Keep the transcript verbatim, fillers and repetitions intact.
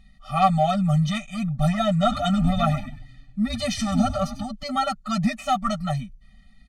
हा मॉल म्हणजे एक भयानक अनुभव आहे. मी जे शोधत असतो ते मला कधीच सापडत नाही.